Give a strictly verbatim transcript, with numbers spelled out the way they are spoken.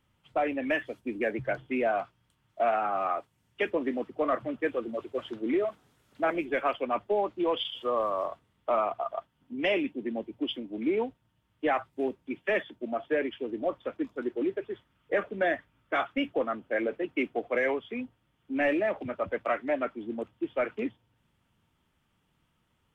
Αυτά είναι μέσα στη διαδικασία α, και των Δημοτικών Αρχών και των Δημοτικών Συμβουλίων. Να μην ξεχάσω να πω ότι ως α, α, μέλη του Δημοτικού Συμβουλίου και από τη θέση που μας έριξε ο Δημότης αυτή της αντιπολίτευσης έχουμε καθήκον, αν θέλετε, και υποχρέωση να ελέγχουμε τα πεπραγμένα της Δημοτικής Αρχής